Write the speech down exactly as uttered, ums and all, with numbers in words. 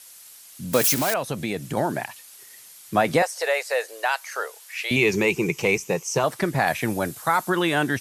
But you might also be a doormat. My guest today says not true. She is making the case that self-compassion, when properly understood,